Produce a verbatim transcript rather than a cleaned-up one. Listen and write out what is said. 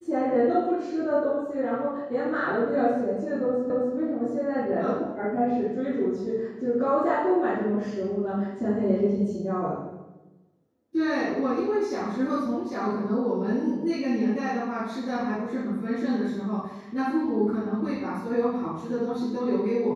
前人都不吃的东西，然后连马都比较嫌弃的东西东西，为什么现在人反而开始追逐去就是高价购买这种食物呢？想想也是挺奇妙的。对，我因为小时候从小可能我们那个年代的话，吃的还不是很丰盛的时候，那父母可能会把所有好吃的东西都留给我